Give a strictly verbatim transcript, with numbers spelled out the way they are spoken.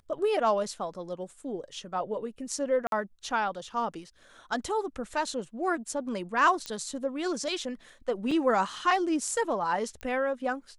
but we had always felt a little foolish about what we considered our childish hobbies, until the professor's word suddenly roused us to the realization that we were a highly civilized pair of youngsters.